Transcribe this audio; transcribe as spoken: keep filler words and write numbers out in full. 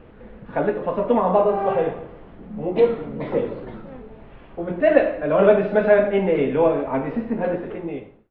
خليت فصلتهم عن بعض اصبح ايه؟ موجب وسالب. وبالتالي لو انا بدرس مثلا ان ايه اللي هو عند سيستم هدرس ان ايه